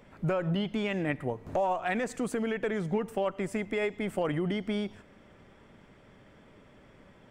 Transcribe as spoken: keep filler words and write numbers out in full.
the D T N network. Or N S two simulator is good for T C P I P, for U D P,